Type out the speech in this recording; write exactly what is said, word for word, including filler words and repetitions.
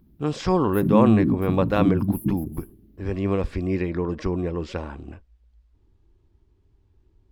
Non solo le donne come Madame El Koutoub venivano a finire i loro giorni a Losanna.